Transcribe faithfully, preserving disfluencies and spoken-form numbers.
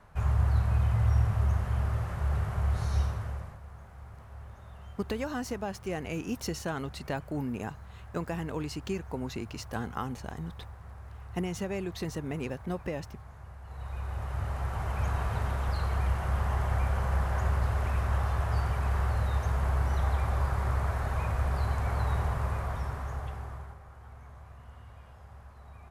Mutta Johann Sebastian ei itse saanut sitä kunniaa, jonka hän olisi kirkkomusiikistaan ansainnut. Hänen sävellyksensä menivät nopeasti